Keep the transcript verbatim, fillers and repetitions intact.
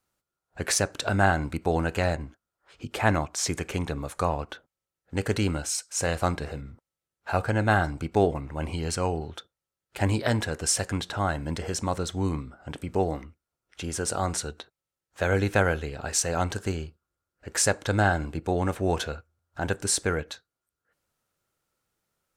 Except a man be born again, he cannot see the kingdom of God. Nicodemus saith unto him, How can a man be born when he is old? Can he enter the second time into his mother's womb, and be born? Jesus answered, Verily, verily, I say unto thee, except a man be born of water, and of the Spirit,